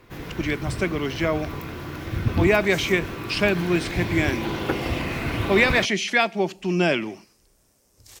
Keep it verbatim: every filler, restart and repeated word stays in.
W dziewiętnastego rozdziału pojawia się przebłysk happy endu. Pojawia się światło w tunelu.